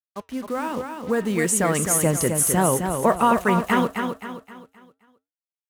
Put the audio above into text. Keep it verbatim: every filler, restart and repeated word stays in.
help you grow. Whether you're selling scented soap or offering out